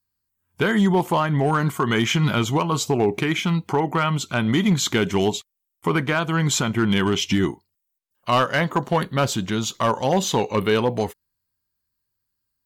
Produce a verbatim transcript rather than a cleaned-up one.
There you will find more information as well as the location, programs, and meeting schedules for the gathering center nearest you. Our Anchor Point messages are also available